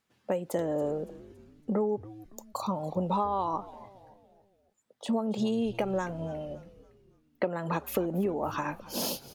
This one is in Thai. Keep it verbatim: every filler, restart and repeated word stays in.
ไปเจอรูปของคุณพ่อช่วงที่กำลังกำลังพักฟื้นอยู่อะค่ะ